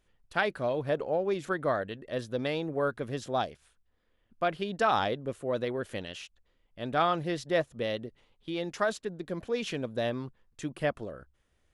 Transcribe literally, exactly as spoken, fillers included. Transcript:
Tycho had always regarded as the main work of his life, but he died before they were finished, and on his deathbed he entrusted the completion of them to Kepler.